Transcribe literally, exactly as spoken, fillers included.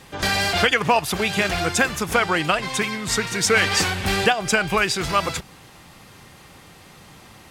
King of the Pops weekending the tenth of February nineteen sixty-six. Down ten places, number